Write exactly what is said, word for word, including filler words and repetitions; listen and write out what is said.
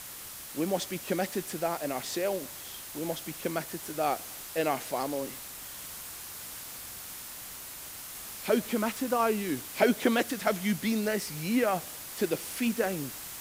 We must be committed to that in ourselves. We must be committed to that in our family. How committed are you? How committed have you been this year to the feeding